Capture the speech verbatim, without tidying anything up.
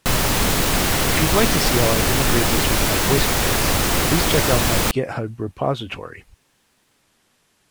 If you'd like to see how I integrate this with my voice commands, please check out my GitHub repository.